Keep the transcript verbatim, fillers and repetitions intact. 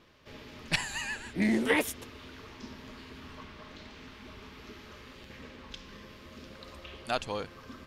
Mist! Na toll.